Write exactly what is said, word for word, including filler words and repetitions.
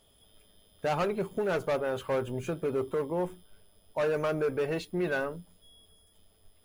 در حالی که خون از بدنش خارج میشد به دکتر گفت آیا من به بهشت میرم؟